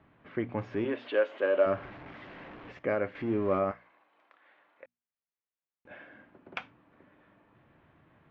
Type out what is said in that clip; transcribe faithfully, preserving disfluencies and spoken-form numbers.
frequency. It's just that uh, it's got a few uh,